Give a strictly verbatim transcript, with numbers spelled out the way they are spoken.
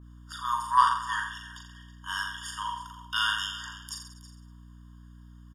Come right there, if not earlier.